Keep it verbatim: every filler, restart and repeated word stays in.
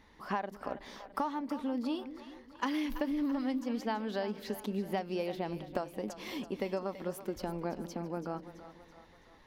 Hardcore. Kocham tych ludzi, ale w pewnym momencie myślałam, że ich wszystkich zabiję, już miałam ich dosyć i tego po prostu ciągłe, ciągłego